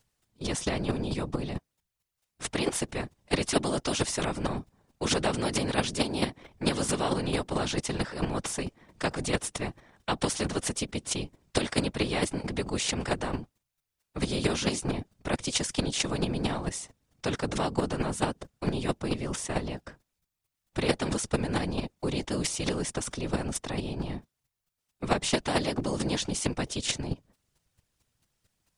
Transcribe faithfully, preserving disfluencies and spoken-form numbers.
если они у нее были. В принципе, Рите было тоже все равно. Уже давно день рождения не вызывал у нее положительных эмоций, как в детстве, а после двадцати пяти только неприязнь к бегущим годам. В ее жизни практически ничего не менялось. Только два года назад у нее появился Олег. При этом воспоминании у Риты усилилось тоскливое настроение. Вообще-то Олег был внешне симпатичный.